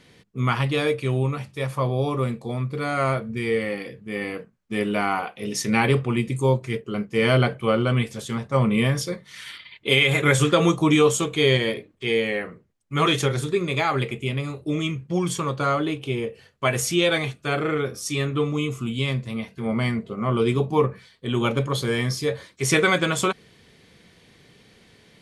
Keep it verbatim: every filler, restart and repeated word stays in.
más allá de que uno esté a favor o en contra de, de, de la, el escenario político que plantea la actual administración estadounidense, eh, resulta muy curioso que, que, mejor dicho, resulta innegable que tienen un impulso notable y que parecieran estar siendo muy influyentes en este momento, ¿no? Lo digo por el lugar de procedencia, que ciertamente no es solo